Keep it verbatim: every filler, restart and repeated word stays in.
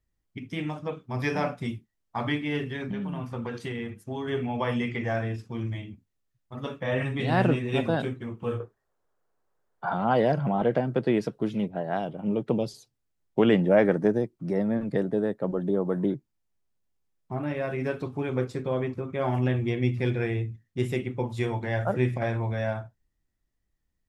इतनी मतलब मजेदार थी। अभी के जो देखो ना, हम्म। मतलब बच्चे पूरे मोबाइल लेके जा रहे हैं स्कूल में। मतलब पेरेंट्स भी ध्यान यार नहीं दे रहे पता है, बच्चों के ऊपर। हाँ यार हमारे टाइम पे तो ये सब कुछ नहीं था यार, हम लोग तो बस फुल एंजॉय करते थे, गेम वेम खेलते थे, कबड्डी वबड्डी। हाँ ना यार, इधर तो पूरे बच्चे तो अभी तो क्या ऑनलाइन गेम ही खेल रहे हैं, जैसे कि पबजी हो गया, और फ्री फायर हो गया।